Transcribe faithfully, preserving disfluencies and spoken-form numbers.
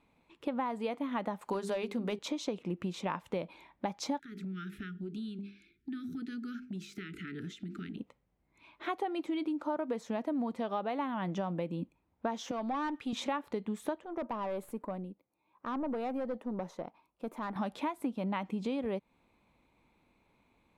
که وضعیت هدف گذاریتون به چه شکلی پیش رفته و چقدر موفق بودین، ناخودآگاه بیشتر تلاش میکنید. حتی میتونید این کار رو به صورت متقابل هم انجام بدین و شما هم پیشرفت دوستاتون رو بررسی کنید. اما باید یادتون باشه که تنها کسی که نتیجه ر...